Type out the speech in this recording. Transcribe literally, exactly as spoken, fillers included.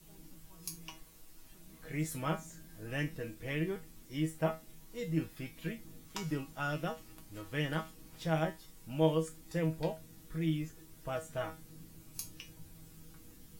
Christmas, Lenten period, Easter, Eid al-Fitr, Eid al-Adha, Novena, church, mosque, temple, priest, pastor.